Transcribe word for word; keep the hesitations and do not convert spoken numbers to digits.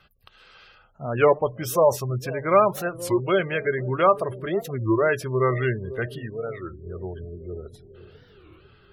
Я подписался на Telegram, ЦБ, мегарегулятор. Впредь выбираете выражения. Какие выражения я должен выбирать?